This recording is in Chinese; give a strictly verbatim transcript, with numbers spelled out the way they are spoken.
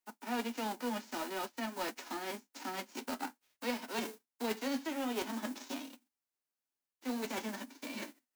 还有这种各种小料，虽然我尝了尝了几个吧，我也我我觉得最重要也他们很便宜，这物价真的很便宜。